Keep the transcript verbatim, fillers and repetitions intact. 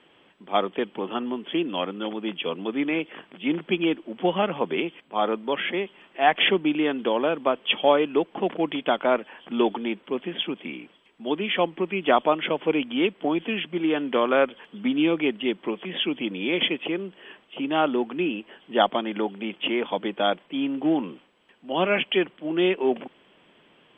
ভারতের প্রধানমন্ত্রী নরেন্দ্র মোদীর জন্মদিনে জিনপিং এর উপহার হবে ভারতবর্ষে একশো বিলিয়ন ডলার বা ছয় লক্ষ কোটি টাকার লগ্নির প্রতিশ্রুতি। মোদী সম্প্রতি জাপান সফরে গিয়ে পঁয়ত্রিশ বিলিয়ন ডলার বিনিয়োগের যে প্রতিশ্রুতি নিয়ে এসেছেন, চীনা লগ্নি জাপানি লগ্নির চেয়ে হবে তার তিন গুণ। মহারাষ্ট্রের পুনে ও